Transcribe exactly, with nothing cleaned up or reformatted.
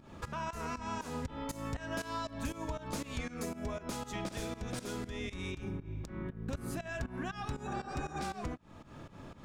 Ah, and I'll do unto you what you do to me. I said no.